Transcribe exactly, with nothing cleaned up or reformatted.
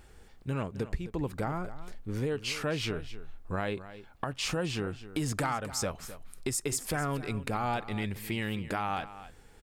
No, no, the people of God, their treasure, right? Our treasure is God himself. It's, it's found in God and in fearing God.